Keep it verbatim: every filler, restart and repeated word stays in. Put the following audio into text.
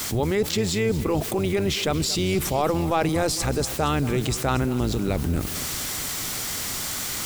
وۄمید چھِ زِ برونٛہہ کُن یِن شمسی فارم واریاہس حدس تام ریگِستانن منٛز لبنہٕ